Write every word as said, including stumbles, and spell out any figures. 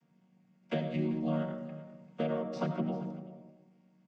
that you learn that are applicable